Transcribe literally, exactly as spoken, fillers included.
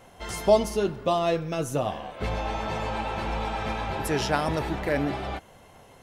Sponsored by Mazar. It's a genre who can